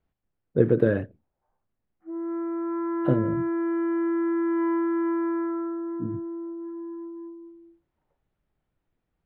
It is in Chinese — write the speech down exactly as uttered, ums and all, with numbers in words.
对不对？嗯嗯